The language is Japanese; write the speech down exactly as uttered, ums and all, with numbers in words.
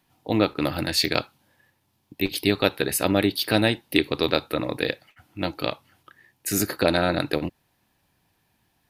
音楽の話ができてよかったです。あまり聞かないっていうことだったので、なんか続くかななんて思